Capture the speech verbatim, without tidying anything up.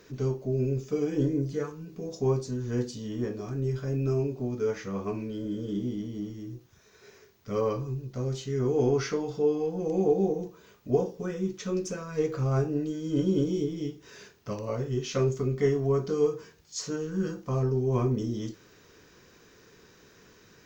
的公分养不活自己，那你还能顾得上你？等到秋收后，我回城再看你，带上分给我的糍粑糯米。